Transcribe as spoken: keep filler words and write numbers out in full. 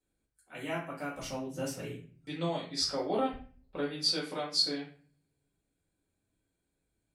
А я пока пошел за своей. Вино из Каора, провинция Франции.